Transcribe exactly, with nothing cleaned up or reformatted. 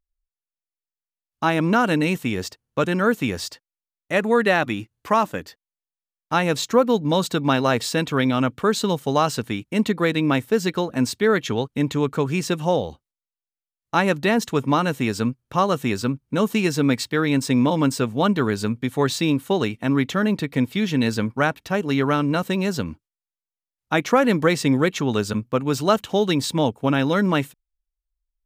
I am not an atheist, but an eartheist. Edward Abbey, Prophet. I have struggled most of my life centering on a personal philosophy, integrating my physical and spiritual into a cohesive whole. I have danced with monotheism, polytheism, notheism, experiencing moments of wonderism before seeing fully and returning to confusionism wrapped tightly around nothingism. I tried embracing ritualism but was left holding smoke when I learned my